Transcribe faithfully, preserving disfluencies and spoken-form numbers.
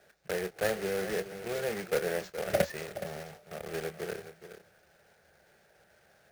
by the time we already at Punggol then we got the response say no, not available.